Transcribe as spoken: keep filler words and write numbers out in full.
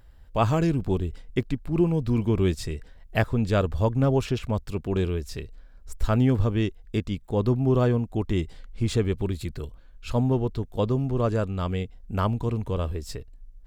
পাহাড়ের উপরে একটি পুরনো দুর্গ রয়েছে, এখন যার ভগ্নাবশেষ মাত্র পড়ে রয়েছে। স্থানীয়ভাবে এটি কদম্বরায়ণ কোটে হিসাবে পরিচিত, সম্ভবত কদম্ব রাজার নামে নামকরণ করা হয়েছে।